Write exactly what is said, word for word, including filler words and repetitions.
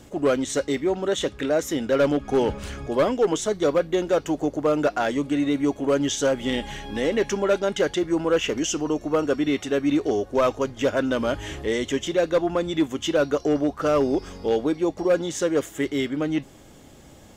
kulwanyisa ebyomurasha class endala muko kubanga omusajja abadde nga atuuka okubanga ayogerera ebyokulwanyisa bye naye ne tumulaga nti ate ebyomurasha bisobola okubanga bireetera biri okwakwa jahannama ekyo kiraga bumanyirivu kiraga obukaawu obw'ebyokulwanyisa byaffe ebimanyi